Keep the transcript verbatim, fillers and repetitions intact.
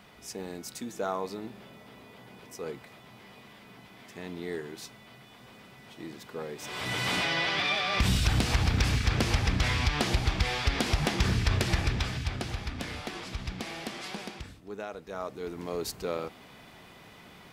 since two thousand. It's like ten years. Jesus Christ. Without a doubt, they're the most uh,